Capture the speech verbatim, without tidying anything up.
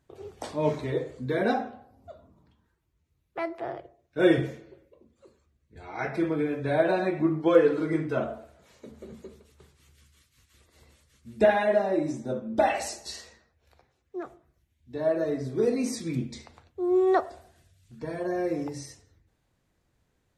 Okay. Dada? Bad boy. Hey. ಯಾಕೆ ಮಗನೇ ಡ್ಯಾಡಾನೇ good bye ಎಲ್ರಿಗಿಂತ. Dada is the best. No. Dada is very sweet. No. Dada is